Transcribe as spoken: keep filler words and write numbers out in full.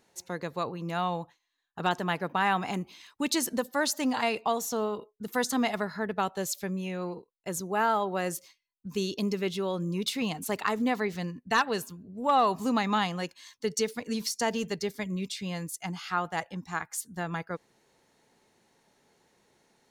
iceberg of what we know about the microbiome. And which is the first thing I also, the first time I ever heard about this from you as well was the individual nutrients. Like I've never even, that was, whoa, blew my mind. Like the different, you've studied the different nutrients and how that impacts the microbiome.